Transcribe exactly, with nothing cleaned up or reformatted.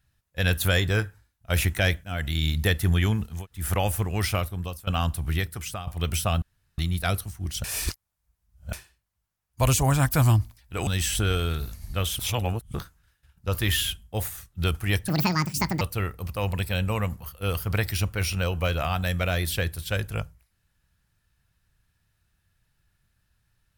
En het tweede, als je kijkt naar die dertien miljoen... wordt die vooral veroorzaakt omdat we een aantal projecten op stapel hebben staan... die niet uitgevoerd zijn. Wat is de oorzaak daarvan? De is, uh, dat is zalmwattig. Dat is of de projecten worden veel later gestart. Dat er op het ogenblik een enorm uh, gebrek is aan personeel bij de aannemerij, et cetera, et cetera.